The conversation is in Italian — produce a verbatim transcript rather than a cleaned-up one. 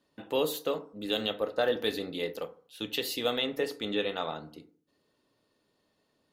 Al posto, bisogna portare il peso indietro, successivamente spingere in avanti.